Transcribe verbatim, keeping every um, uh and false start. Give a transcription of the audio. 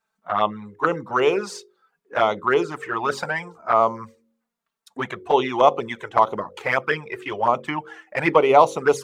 Um, Grim Grizz, uh, Grizz, if you're listening, um, we could pull you up and you can talk about camping if you want to. Anybody else in this